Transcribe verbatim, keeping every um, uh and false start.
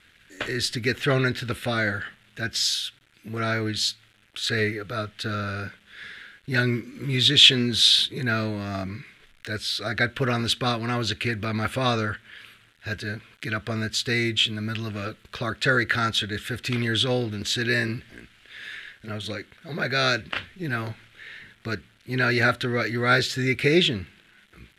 is to get thrown into the fire. That's what I always say about uh, young musicians. You know, um, that's I got put on the spot when I was a kid by my father. Had to get up on that stage in the middle of a Clark Terry concert at fifteen years old and sit in. And I was like, oh my God, you know. But, you know, you have to you rise to the occasion.